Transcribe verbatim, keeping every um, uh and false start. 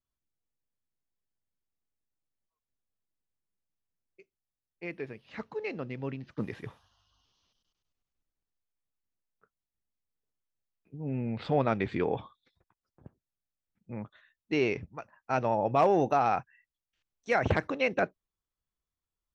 え、えーとですね、ひゃくねんの眠りにつくんですよ。うん、そうなんですよ。うん、で、ま、あの、魔王が、じゃあひゃくねん経っ